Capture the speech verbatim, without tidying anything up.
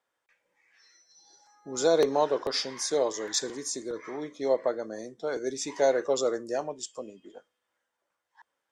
Usare in modo coscienzioso i servizi gratuiti o a pagamento e verificare cosa rendiamo disponibile.